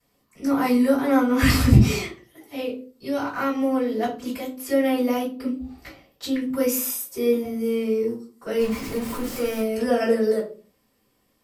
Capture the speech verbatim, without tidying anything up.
No, I lo- no, no, eh, io amo l'applicazione I Like cinque Stelle, quelle tutte